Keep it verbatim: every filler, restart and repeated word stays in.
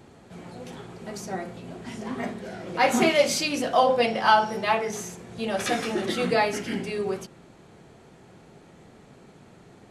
I'm sorry. I'd say that she's opened up, and that is, you know, something that you guys can do with